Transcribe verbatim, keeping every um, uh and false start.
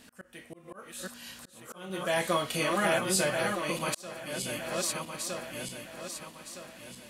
cryptic woodworks. So finally back on camera, I decided to put myself busy. Myself busy. Myself busy.